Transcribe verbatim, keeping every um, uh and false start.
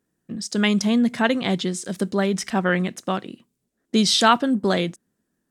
to maintain the cutting edges of the blades covering its body. These sharpened blades